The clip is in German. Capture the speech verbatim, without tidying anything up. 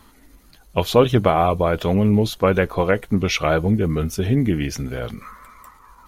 Auf solche Bearbeitungen muss bei der korrekten Beschreibung der Münze hingewiesen werden.